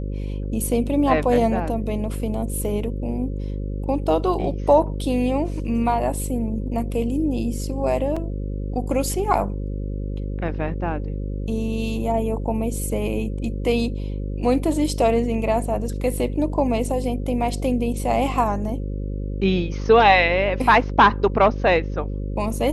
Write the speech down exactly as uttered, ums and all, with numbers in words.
E sempre me É apoiando verdade. também no financeiro, com, com todo o Isso. pouquinho, mas assim, naquele início era o crucial. É verdade. E aí eu comecei, e tem muitas histórias engraçadas, porque sempre no começo a gente tem mais tendência a errar, né? Isso é, faz parte do processo. Com